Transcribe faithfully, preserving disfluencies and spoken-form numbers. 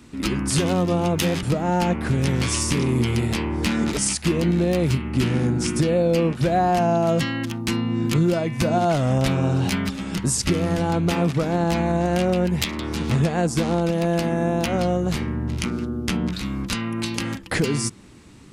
Your dumb of hypocrisy, your skin making's too pale, like the skin on my wound has on it. 'Cause